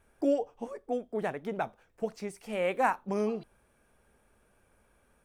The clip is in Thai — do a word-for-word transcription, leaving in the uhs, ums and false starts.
กูเฮ้ยกูกูอยากจะกินแบบพวกชีสเค้กอ่ะมึง